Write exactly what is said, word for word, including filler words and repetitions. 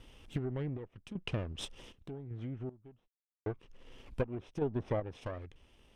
He remained there for two terms, doing his usual good work, but was still dissatisfied.